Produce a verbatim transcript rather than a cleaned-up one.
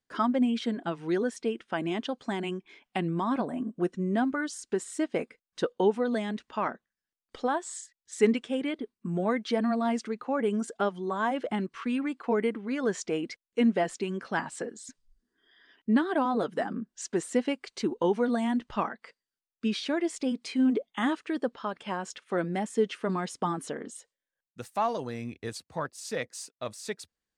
combination of real estate financial planning and modeling with numbers specific to Overland Park, plus syndicated, more generalized recordings of live and pre-recorded real estate investing classes. Not all of them specific to Overland Park. Be sure to stay tuned after the podcast for a message from our sponsors. The following is part six of six